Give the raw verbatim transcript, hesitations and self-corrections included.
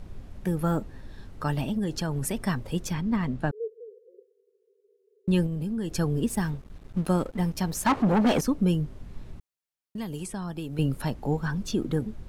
Từ vợ, có lẽ người chồng sẽ cảm thấy chán nản và nhưng nếu người chồng nghĩ rằng vợ đang chăm sóc bố mẹ giúp mình là lý do để mình phải cố gắng chịu đựng.